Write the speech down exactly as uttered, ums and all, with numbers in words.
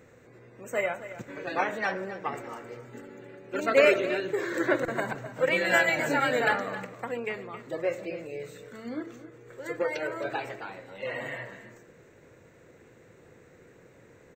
Masaya. Parang sinabi mo ng pangit natin. Pero sa original. Original na yun sa kanila. Pakinggan mo. The best thing is, support tayo sa tayo.